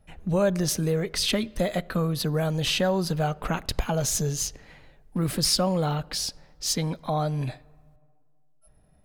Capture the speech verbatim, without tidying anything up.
Wordless lyrics shape their echoes around the shells of our cracked palaces. Rufus songlarks sing on.